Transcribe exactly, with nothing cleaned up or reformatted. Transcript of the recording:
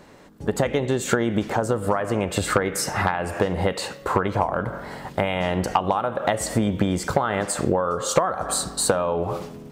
The tech industry, because of rising interest rates, has been hit pretty hard, and a lot of S V B's clients were startups. So